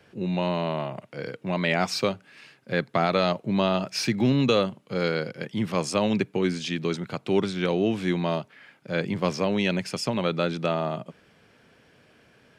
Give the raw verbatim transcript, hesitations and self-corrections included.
uma, é, uma ameaça é, para uma segunda é, invasão depois de dois mil e catorze. Já houve uma é, invasão e anexação, na verdade, da